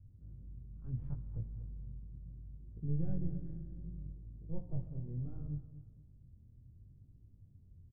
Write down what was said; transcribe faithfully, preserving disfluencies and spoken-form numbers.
عن حقه. لذلك وقف الإمام